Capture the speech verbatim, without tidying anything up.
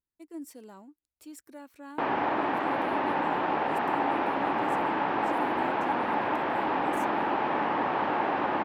बेलेग ओनसोलाव, थिसग्राफ्रा good Friday एबा ईस्टार मानदेनि गेजेराव जिरायनाय दिन होनो थाखाय बासियो।